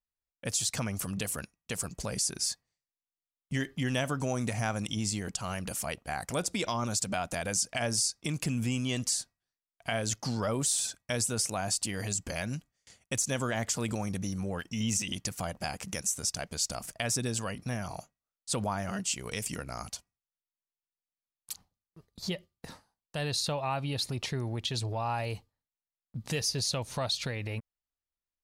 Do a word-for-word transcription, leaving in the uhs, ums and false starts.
It's just coming from different different places. You're you're never going to have an easier time to fight back. Let's be honest about that. As as inconvenient, as gross as this last year has been, it's never actually going to be more easy to fight back against this type of stuff as it is right now. So why aren't you if you're not? Yeah, that is so obviously true, which is why this is so frustrating.